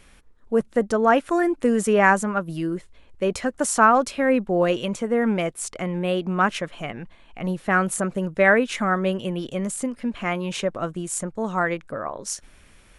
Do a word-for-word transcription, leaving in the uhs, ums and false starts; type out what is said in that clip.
With the delightful enthusiasm of youth, they took the solitary boy into their midst and made much of him, and he found something very charming in the innocent companionship of these simple-hearted girls.